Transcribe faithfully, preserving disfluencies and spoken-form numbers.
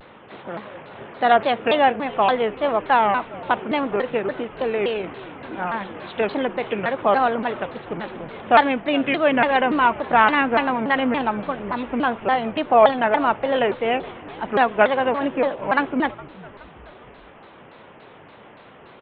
తర్వాత ఎస్ఐ గారికి మేము కాల్ చేస్తే ఒక పర్సన్ ఏమో దొరికాడు, తీసుకెళ్ళి స్టేషన్లో పెట్టున్నారు. వాళ్ళు మళ్ళీ తప్పించుకున్నారు. సార్ మేము ఇప్పుడు ఇంటికి పోయినా కూడా మాకు ప్రాణాఘాతం ఉందని మేము నమ్ముకుంటున్నాం నమ్ముకున్నాం సార్. ఇంటికి పోవాలన్నా కూడా మా పిల్లలు అయితే అసలు గజ గజ వణికి వణుకుతున్నారు.